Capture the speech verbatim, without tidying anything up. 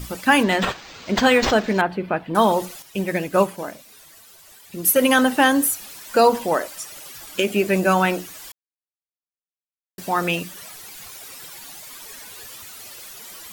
with kindness and tell yourself you're not too fucking old and you're going to go for it. If you're sitting on the fence, go for it. If you've been going for me,